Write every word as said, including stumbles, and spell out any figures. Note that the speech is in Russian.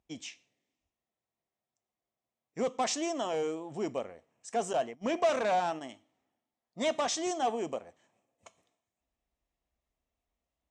Ич. И вот пошли на выборы, сказали, мы бараны. Не пошли на выборы.